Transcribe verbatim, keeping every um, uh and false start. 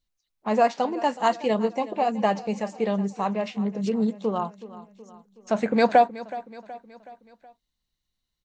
Mas eu acho tão bonitas as pirâmides. Eu tenho curiosidade de conhecer as pirâmides, sabe? Eu acho muito bonito lá. Só fico meio preocupada.